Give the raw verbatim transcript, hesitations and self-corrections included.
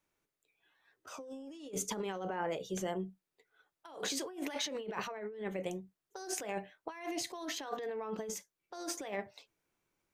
Please tell me all about it, he said. Oh, she's always lecturing me about how I ruin everything. Bowslayer, why are there scrolls shelved in the wrong place? Bowslayer,